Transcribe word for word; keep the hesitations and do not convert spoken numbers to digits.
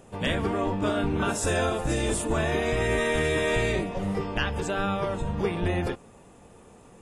Never opened myself this way. Life is ours, we live it.